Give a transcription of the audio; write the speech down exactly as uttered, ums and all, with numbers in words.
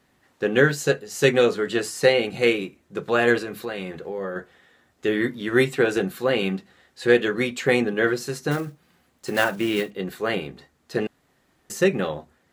The nerve signals were just saying, hey, the bladder's inflamed or the urethra is inflamed, so we had to retrain the nervous system to not be inflamed, to signal